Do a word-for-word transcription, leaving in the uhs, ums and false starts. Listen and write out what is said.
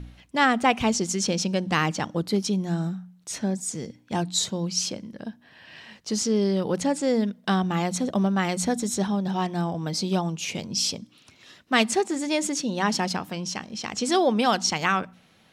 那在开始之前，先跟大家讲，我最近呢车子要出险了。就是我车子呃买了车我们买了车子之后的话呢，我们是用全险。买车子这件事情也要小小分享一下。其实我没有想要